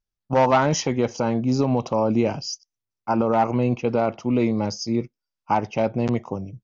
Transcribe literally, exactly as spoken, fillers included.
واقعاً شگفت‌انگیز و متعالی است، علیرغم اینکه در طول این مسیر حرکت نمی‌کنیم.